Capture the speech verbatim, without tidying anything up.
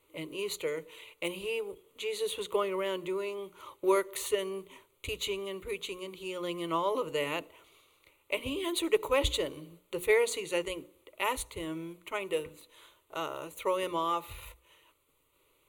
and Easter, and he, Jesus was going around doing works and teaching and preaching and healing and all of that, and he answered a question. The Pharisees, I think, asked him, trying to uh, throw him off